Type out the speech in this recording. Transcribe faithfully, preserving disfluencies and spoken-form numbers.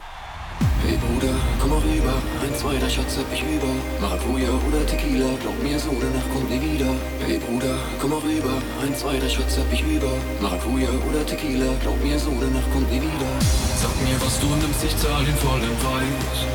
Hey Bruder, komm mal rüber, ein, zwei, drei Shots hab ich über. Maracuja oder Tequila, glaub mir, so eine Nacht kommt nie wieder. Hey Bruder, komm mal rüber, ein, zwei, drei Shots hab ich über. Maracuja oder Tequila, glaub mir, so eine Nacht kommt nie wieder. Sag mir, was du nimmst, ich zahl den vollen Preis.